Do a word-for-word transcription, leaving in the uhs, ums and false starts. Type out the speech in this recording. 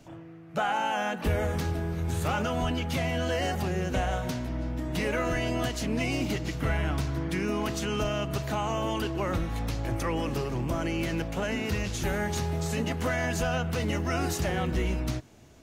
Buy dirt, find the one you can't live without. Get a ring, let your knee hit the ground. Do what you love but call it work, and throw a little money in the plate at church. Send your prayers up and your roots down deep.